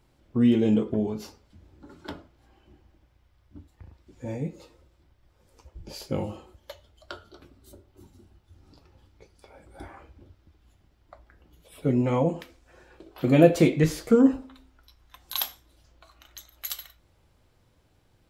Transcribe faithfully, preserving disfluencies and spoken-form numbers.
reel in the hose. Right, so so now we're gonna take this screw